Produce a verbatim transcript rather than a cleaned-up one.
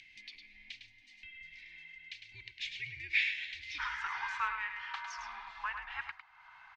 Gut, ich klinge jetzt. Diese Aussage zu meinem Happy